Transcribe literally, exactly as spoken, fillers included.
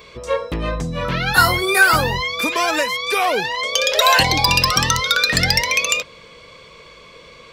Oh no! Come on, let's go! Run!